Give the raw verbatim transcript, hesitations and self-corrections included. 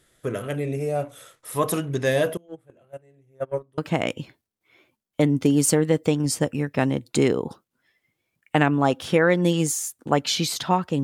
في الأغاني اللي هي في فترة بداياته، وفي الأغاني اللي هي برضه Okay. And these are the things that you're going to do. And I'm like hearing these, like she's talking